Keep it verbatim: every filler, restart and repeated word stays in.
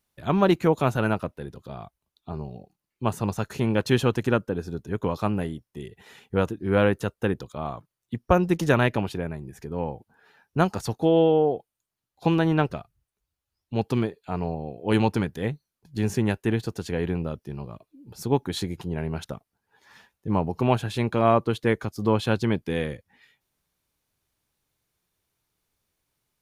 あんまり共感されなかったりとか、あの、まあ、その作品が抽象的だったりするとよくわかんないって言われ、言われちゃったりとか、一般的じゃないかもしれないんですけど、なんかそこを、こんなになんか、求め、あの、追い求めて、純粋にやってる人たちがいるんだっていうのが、すごく刺激になりました。で、まあ僕も写真家として活動し始めて、